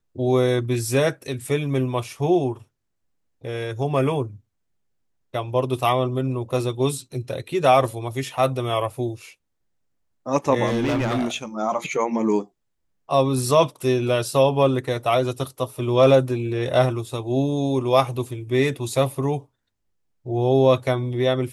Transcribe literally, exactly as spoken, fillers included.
وبالذات الفيلم المشهور هوم الون، كان برضو اتعمل منه كذا جزء، انت اكيد عارفه، مفيش حد ما يعرفوش. اه طبعا، آه، مين يا عم لما مش ما يعرفش هوم الون؟ اه بالظبط، العصابة اللي كانت عايزة تخطف الولد اللي اهله سابوه لوحده في البيت وسافروا، وهو كان بيعمل